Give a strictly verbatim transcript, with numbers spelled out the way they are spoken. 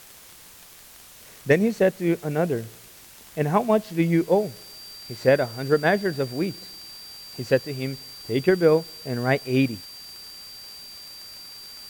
Then he said to another, "And how much do you owe?" He said, "A hundred measures of wheat." He said to him, "Take your bill and write eighty."